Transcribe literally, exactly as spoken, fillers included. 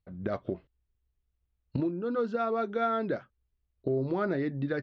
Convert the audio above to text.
addako. Mu nnono z'Abaganda omwana yeddira